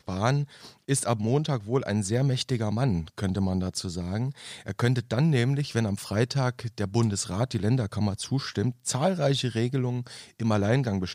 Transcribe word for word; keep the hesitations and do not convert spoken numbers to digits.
Bahn ist ab Montag wohl ein sehr mächtiger Mann, könnte man dazu sagen. Er könnte dann nämlich, wenn am Freitag der Bundesrat, die Länderkammer zustimmt, zahlreiche Regelungen im Alleingang beschließen.